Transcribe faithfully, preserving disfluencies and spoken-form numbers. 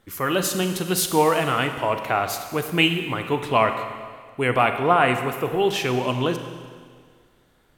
For listening to the Score N I podcast with me, Michael Clark. We're back live with the whole show on Liz.